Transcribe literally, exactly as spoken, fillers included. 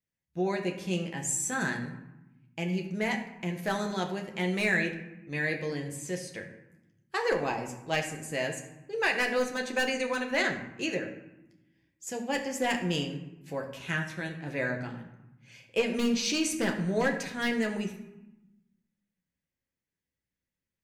bore the king a son, and he met and fell in love with and married Mary Boleyn's sister. Otherwise, Lycett says, we might not know as much about either one of them, either. So what does that mean for Catherine of Aragon? It means she spent more time than we